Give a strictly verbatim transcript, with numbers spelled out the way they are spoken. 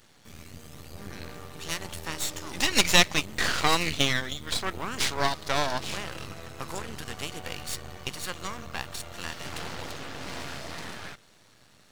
Planet Fastos. You didn't exactly come here. You were sort of right. dropped off. Well, according to the database, it is a Lombax planet.